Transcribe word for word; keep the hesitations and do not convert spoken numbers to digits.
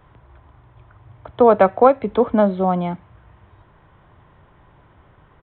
кто такой петух на зоне